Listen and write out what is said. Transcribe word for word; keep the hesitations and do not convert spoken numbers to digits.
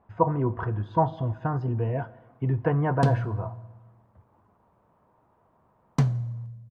formé auprès de Samson Fainzilber et de Tania Balachova.